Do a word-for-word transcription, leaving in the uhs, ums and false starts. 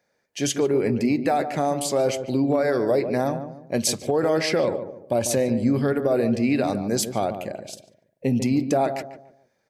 Just go to Indeed.com slash Blue Wire right now and support our show by saying you heard about Indeed on this podcast. Indeed dot com.